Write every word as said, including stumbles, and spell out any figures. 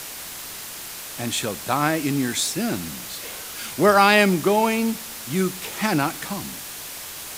and shall die in your sins. Where I am going, you cannot come.